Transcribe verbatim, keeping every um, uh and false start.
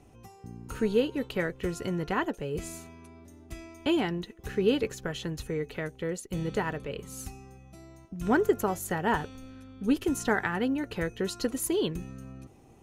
create your characters in the database, and create expressions for your characters in the database. Once it's all set up, we can start adding your characters to the scene.